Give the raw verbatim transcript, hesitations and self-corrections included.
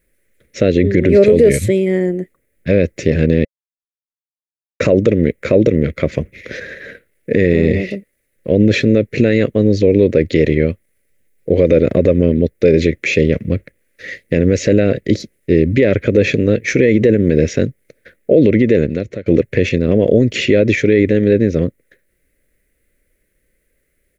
Sadece Hmm, gürültü oluyor. yoruluyorsun yani. Evet yani kaldırmıyor, kaldırmıyor kafam. Ee, Anladım. Onun dışında plan yapmanın zorluğu da geriyor. O kadar adamı mutlu edecek bir şey yapmak. Yani mesela ik- e, bir arkadaşınla şuraya gidelim mi desen olur gidelim der takılır peşine ama on kişi hadi şuraya gidelim mi dediğin zaman